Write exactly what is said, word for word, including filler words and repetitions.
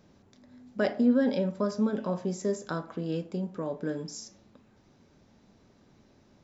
but even enforcement officers are creating problems